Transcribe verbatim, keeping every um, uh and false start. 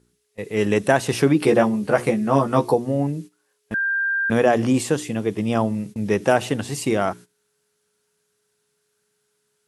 el detalle. Yo vi que era un traje no, no común, no era liso, sino que tenía un, un detalle, no sé si a...